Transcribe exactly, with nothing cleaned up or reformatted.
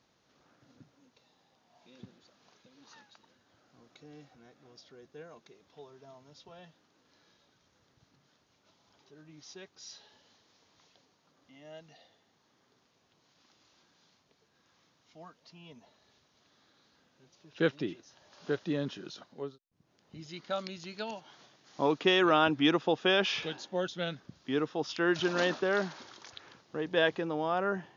Okay, there's thirty-six there. Okay, and that goes straight there. Okay, pull her down this way. thirty-six and fourteen. That's fifty. Inches. fifty inches. Was easy come, easy go. Okay, Ron, beautiful fish. Good sportsman. Beautiful sturgeon right there. Right back in the water.